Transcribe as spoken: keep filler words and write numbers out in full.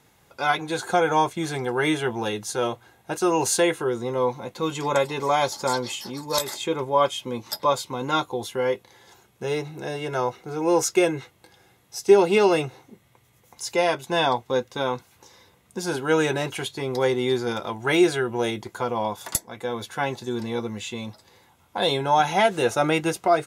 I can just cut it off using the razor blade, so that's a little safer. You know, I told you what I did last time. You guys should have watched me bust my knuckles, right? They, uh, you know, there's a little skin still healing scabs now, but uh, this is really an interesting way to use a, a razor blade to cut off, like I was trying to do in the other machine. I didn't even know I had this. I made this probably